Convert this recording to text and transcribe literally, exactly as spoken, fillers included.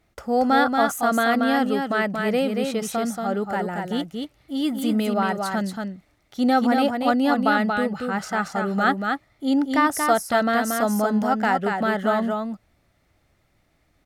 थोमा असामान्य रूपमा धेरै विशेषणहरूका लागि यी जिम्मेवार छन्, किनभने अन्य बान्टू भाषाहरूमा यिनका सट्टामा सम्बन्धका रूपमा रङ